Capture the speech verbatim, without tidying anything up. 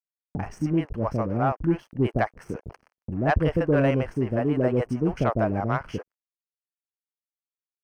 à six mille trois cents dollars plus des taxes. La préfète de la M R C valide la Gatineau, Chantal Lamarche,